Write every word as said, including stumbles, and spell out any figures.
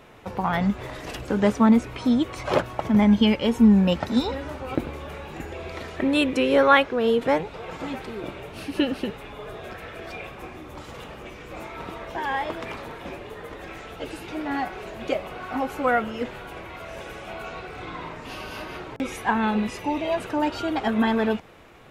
on. So this one is Pete, and then here is Mickey. Do you like Raven? I do. Bye. I just cannot get all four of you. This um, school dance collection of My Little